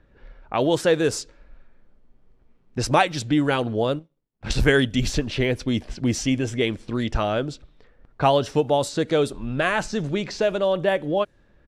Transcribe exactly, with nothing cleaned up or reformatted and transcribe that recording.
I will say this. This might just be round one. There's a very decent chance we we see this game three times. College football sickos, massive week seven on deck. One.